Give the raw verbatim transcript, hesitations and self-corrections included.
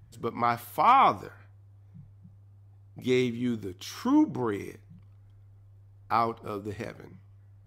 But my Father gave you the true bread out of the heaven.